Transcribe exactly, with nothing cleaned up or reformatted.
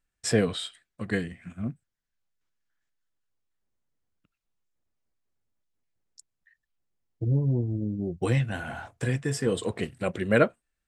Zeus. Ok. Ajá. Uh, buena. Tres deseos. Ok, la primera.